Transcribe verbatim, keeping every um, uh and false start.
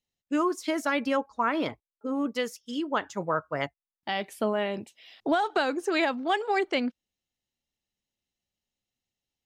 who's his ideal client? Who does he want to work with? Excellent. Well, folks, we have one more thing.